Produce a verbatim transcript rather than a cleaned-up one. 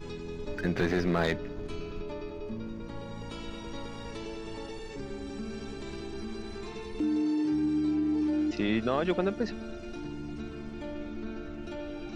Entonces Smite. Sí, no, yo cuando empecé